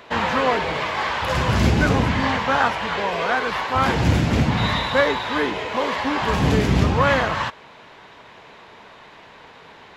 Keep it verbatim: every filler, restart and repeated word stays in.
Georgia. Middle school basketball at its finest. Bay Creek, Coach Hooper's team, the Rams.